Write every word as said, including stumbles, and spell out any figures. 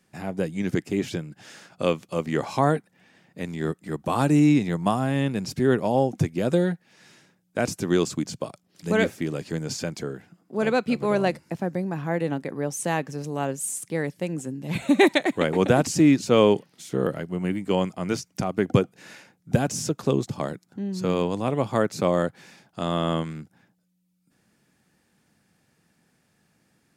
have that unification of of your heart and your your body and your mind and spirit all together, that's the real sweet spot. Then what you are, feel like you're in the center. What of, about people who are like, if I bring my heart in, I'll get real sad because there's a lot of scary things in there. Right. Well, that's see. So sure, I, we maybe go on on this topic, but that's a closed heart. Mm-hmm. So a lot of our hearts are. Um,